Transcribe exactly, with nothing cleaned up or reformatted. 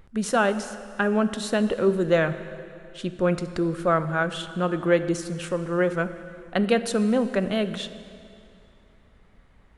Besides, I want to send over there, she pointed to a farmhouse not a great distance from the river, and get some milk and eggs.